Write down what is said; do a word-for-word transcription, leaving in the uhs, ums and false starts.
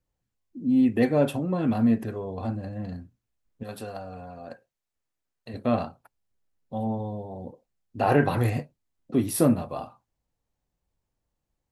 이 내가 정말 마음에 들어 하는 여자애가, 어, 나를 마음에 또 있었나 봐.